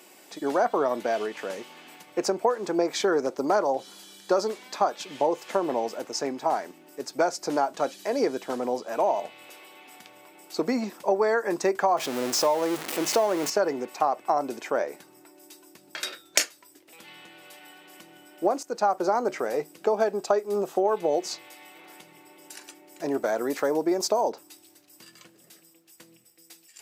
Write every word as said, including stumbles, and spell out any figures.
to your wraparound battery tray, it's important to make sure that the metal doesn't touch both terminals at the same time. It's best to not touch any of the terminals at all. So be aware and take caution when installing, installing and setting the top onto the tray. Once the top is on the tray, go ahead and tighten the four bolts and your battery tray will be installed.